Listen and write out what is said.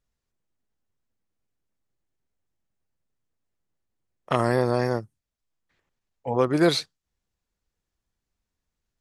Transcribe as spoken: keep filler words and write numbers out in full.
Aynen aynen. Olabilir.